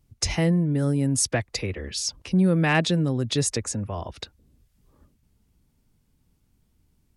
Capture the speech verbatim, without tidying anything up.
ten million spectators. Can you imagine the logistics involved?